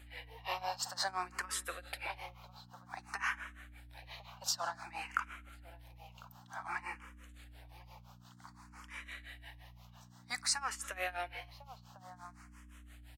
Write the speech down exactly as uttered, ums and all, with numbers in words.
seda sõnumit vastu võtma. Aitäh, et sa oled meiega. Amen. Üks aasta ja